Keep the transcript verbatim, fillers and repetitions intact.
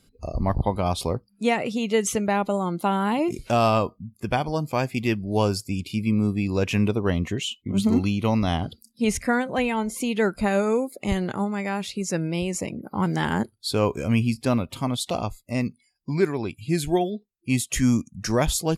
uh, Mark Paul Gosselaar. Yeah, he did some Babylon five. Uh, the Babylon five he did was the T V movie Legend of the Rangers. He was mm-hmm. the lead on that. He's currently on Cedar Cove, and oh my gosh, he's amazing on that. So, I mean, he's done a ton of stuff, and literally, his role is to dress like